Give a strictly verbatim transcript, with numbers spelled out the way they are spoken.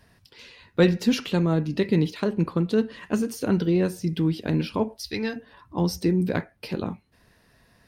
Weil die Tischklammer die Decke nicht halten konnte, ersetzte Andreas sie durch eine Schraubzwinge aus dem Werkkeller.